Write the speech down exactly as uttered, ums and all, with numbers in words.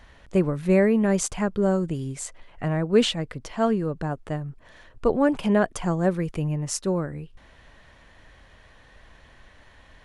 They were very nice tableaux, these, and I wish I could tell you about them, but one cannot tell everything in a story.